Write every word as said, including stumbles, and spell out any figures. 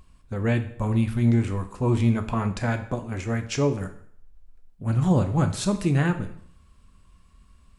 The red, bony fingers were closing upon Tad Butler's right shoulder, when all at once something happened.